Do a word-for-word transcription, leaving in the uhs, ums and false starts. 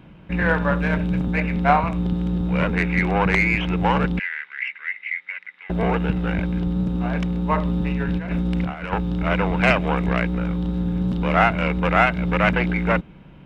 Take care of our deficit, make it balance. Well, if you want to ease the monetary restraints, you've got to go more than that. Right. What would be your judgment? I don't, I don't have one right now, but I, uh, but I, but I think we've got.